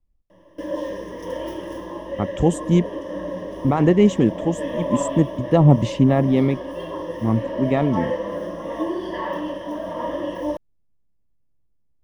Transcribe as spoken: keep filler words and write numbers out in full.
Ha, tost deyip ben de değişmedi. Tost deyip üstüne bir daha bir şeyler yemek mantıklı gelmiyor.